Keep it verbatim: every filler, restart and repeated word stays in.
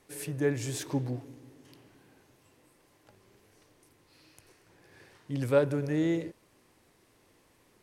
fidèle jusqu'au bout. Il va donner